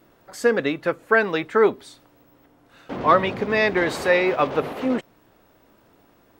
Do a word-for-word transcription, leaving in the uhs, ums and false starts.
proximity to friendly troops. Army commanders say of the few